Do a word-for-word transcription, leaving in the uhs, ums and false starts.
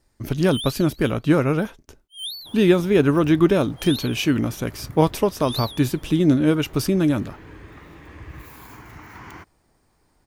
för att hjälpa sina spelare att göra rätt. Ligans vd Roger Goodell tillträdde tjugohundrasex och har trots allt haft disciplinen överst på sin agenda.